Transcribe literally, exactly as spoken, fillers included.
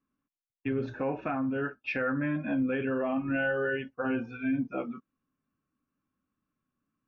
He was co-founder, chairman and later honorary president of the